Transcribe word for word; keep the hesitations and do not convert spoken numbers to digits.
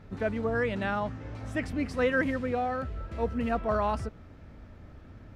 in February, and now six weeks later, here we are opening up our awesome